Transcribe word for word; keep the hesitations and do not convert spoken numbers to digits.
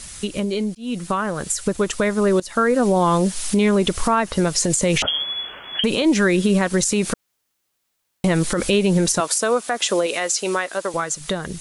and indeed violence with which Waverley was hurried along nearly deprived him of sensation. The injury he had received from him from aiding himself so effectually as he might otherwise have done.